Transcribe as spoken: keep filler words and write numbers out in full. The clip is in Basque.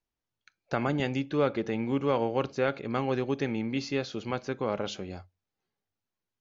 Tamaina handituak eta ingurua gogortzeak emango digute minbizia susmatzeko arrazoia.